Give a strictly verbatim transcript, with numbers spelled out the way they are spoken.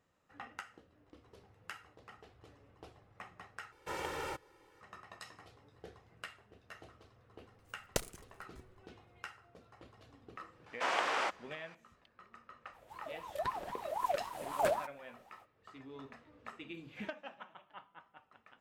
Oke, Bung Ens. Yes. Sibuk sekarang, Bung Ens. Sibuk sticking.